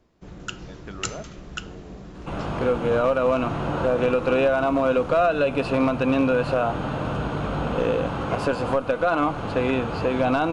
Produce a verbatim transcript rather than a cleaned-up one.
¿El celular? Creo que ahora, bueno, ya que el otro día ganamos de local, hay que seguir manteniendo esa... Eh, hacerse fuerte acá, ¿no? Seguir, seguir ganando.